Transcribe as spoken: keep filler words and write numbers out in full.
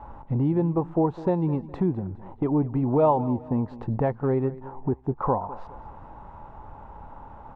And even before sending it to them, it would be well, methinks, to decorate it with the cross.